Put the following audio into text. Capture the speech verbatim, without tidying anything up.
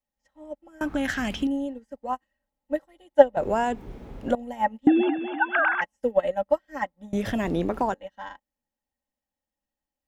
ชอบมากเลยค่ะที่นี่รู้สึกว่าไม่ค่อยได้เจอแบบว่าโรงแรมที่หาดสวยแล้วก็หาดดีขนาดนี้มาก่อนเลยค่ะ